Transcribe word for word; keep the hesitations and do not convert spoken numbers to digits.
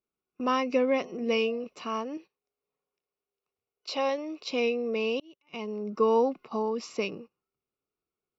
Margaret Leng Tan, Chen Cheng Mei and Goh Poh Seng